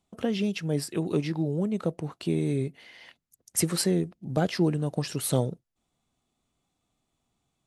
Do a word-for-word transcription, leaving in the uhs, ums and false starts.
pra gente, mas eu, eu digo única porque se você bate o olho na construção,